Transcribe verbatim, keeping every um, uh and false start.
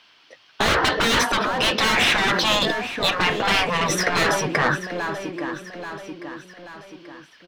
Guitar shorty y me puedes clásicas.